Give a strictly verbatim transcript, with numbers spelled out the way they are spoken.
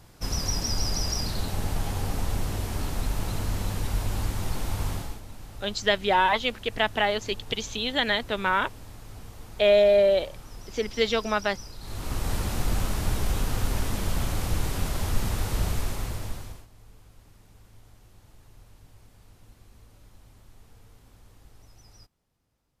Antes da viagem, porque pra praia eu sei que precisa, né, tomar. É, se ele precisa de alguma vacina.